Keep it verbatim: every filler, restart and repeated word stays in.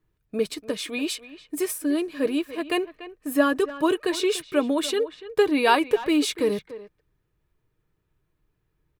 مےٚ چھ تشویش ز سٲنۍ حریف ہیکن زیادٕ پرکشش پروموشن تہٕ رعایتہٕ پیش کٔرتھ۔